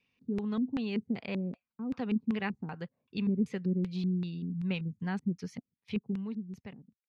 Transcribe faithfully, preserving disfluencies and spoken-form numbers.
que eu não conheça é altamente engraçada e merecedora de memes nas redes sociais. Fico muito desesperada.